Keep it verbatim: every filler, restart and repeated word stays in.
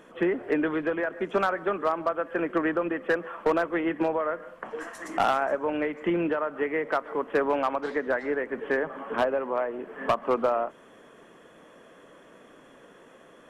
Individually, আর পিছনে আরেকজন drum বাজাচ্ছেন, একটু রিদম দিচ্ছেন, ওনাকে ঈদ মোবারক। এবং এই টিম যারা জেগে কাজ করছে এবং আমাদেরকে জাগিয়ে রেখেছে, হায়দার ভাই, পাত্রদা,